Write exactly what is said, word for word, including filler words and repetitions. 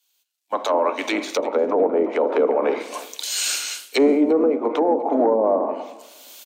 Mataora ki te iti takata e no nei kia o te aroa nei. E ina nei kotoa kua